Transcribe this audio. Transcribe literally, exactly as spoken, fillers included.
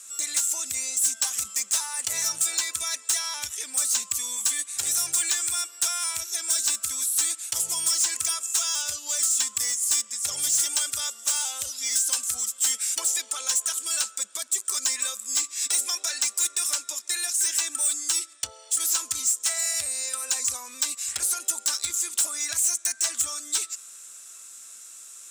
Téléphoner si t'arrêtes de garder. Ils ont fait les bâtards et moi j'ai tout vu. Ils ont voulu ma part et moi j'ai tout su. En ce moment j'ai le cafard, ouais je suis déçu. Désormais je serai moins bavard, ils sont foutus. Moi je fais pas la star, je me la pète pas, tu connais l'ovni. Et je m'en bats les couilles de remporter leur cérémonie. Je me sens pisté, oh là ils ont mis. Le son quand il fume trop, il a sa tête elle Johnny.